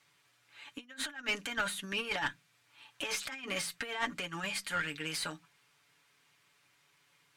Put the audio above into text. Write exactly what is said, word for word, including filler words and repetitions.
Y no solamente nos mira, está en espera de nuestro regreso.